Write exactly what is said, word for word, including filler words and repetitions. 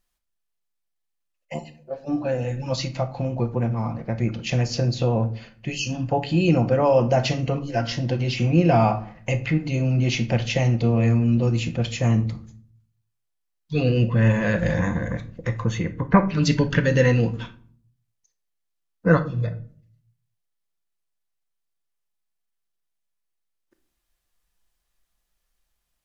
Eh, comunque uno si fa comunque pure male, capito? Cioè nel senso, tu dici un pochino, però da centomila a centodiecimila è più di un dieci per cento e un dodici per cento. Comunque eh, è così, purtroppo non si può prevedere nulla. Però vabbè.